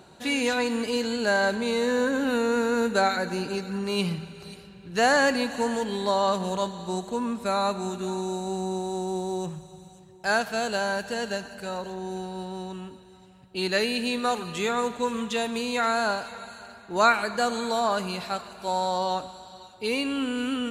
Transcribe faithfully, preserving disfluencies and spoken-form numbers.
إلا من بعد إذنه ذلكم الله ربكم فاعبدوه أفلا تذكرون إليه مرجعكم جميعا وعد الله حقا إن